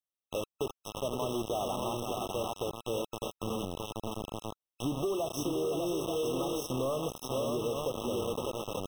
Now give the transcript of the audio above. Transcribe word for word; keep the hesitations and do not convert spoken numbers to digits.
seulement les gars, la masse du beau la maximum, il respecte